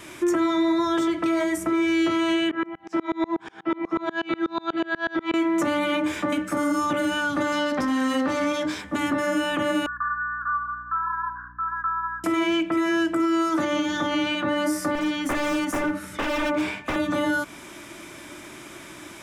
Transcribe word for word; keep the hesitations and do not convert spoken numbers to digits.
Tant je gaspille le temps en croyant l'arrêter, et pour le retenir, même le fait que courir et me suis essoufflé, ignoré.